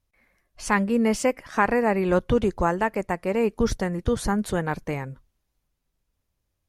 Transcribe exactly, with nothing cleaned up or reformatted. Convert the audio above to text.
Sanginesek jarrerari loturiko aldaketak ere ikusten ditu zantzuen artean.